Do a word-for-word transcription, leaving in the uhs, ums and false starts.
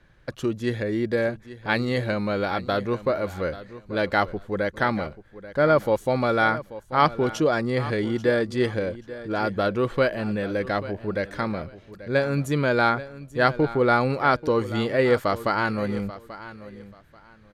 Tso dzi heyi ɖe anyihe me le adadroƒe eve le gaƒoƒo ɖeka me. Ke le fɔfɔ me la, aƒo tso anyihe yi ɖe dzihe le adadroƒe ene le gaƒoƒo ɖeka me. Le ŋdi me la, yaƒoƒo la ŋu atɔ ʋĩi eye fafa anɔ anyi.